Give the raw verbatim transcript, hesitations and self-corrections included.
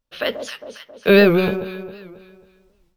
fait. Heu